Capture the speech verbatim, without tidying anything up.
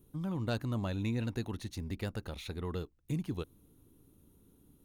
ഞങ്ങൾ ഉണ്ടാക്കുന്ന മലിനീകരണത്തെക്കുറിച്ച് ചിന്തിക്കാത്ത കർഷകരോട് എനിക്ക് വെ